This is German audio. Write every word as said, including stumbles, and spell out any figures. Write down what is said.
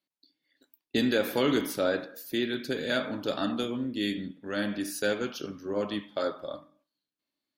In der Folgezeit fehdete er unter anderem gegen Randy Savage und Roddy Piper.